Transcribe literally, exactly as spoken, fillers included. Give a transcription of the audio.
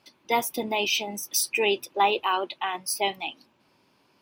destinations, street layout and zoning.